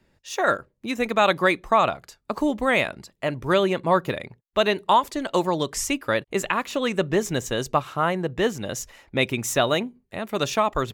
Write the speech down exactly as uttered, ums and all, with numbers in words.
Sure, you think about a great product, a cool brand, and brilliant marketing. But an often overlooked secret is actually the businesses behind the business making selling, and for the shoppers,